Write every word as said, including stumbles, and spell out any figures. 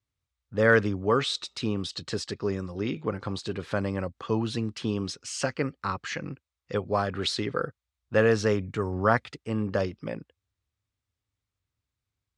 They're the worst team statistically in the league when it comes to defending an opposing team's second option at wide receiver. That is a direct indictment